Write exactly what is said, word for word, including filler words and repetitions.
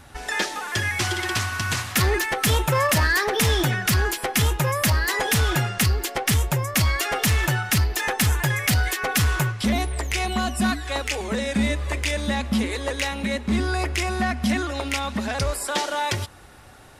खेल लेंगे दिल के लिए खिलौना भरोसा रख।